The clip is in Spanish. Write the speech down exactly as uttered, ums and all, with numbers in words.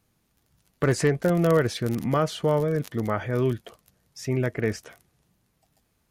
Presentan una versión más suave del plumaje adulto, sin la cresta.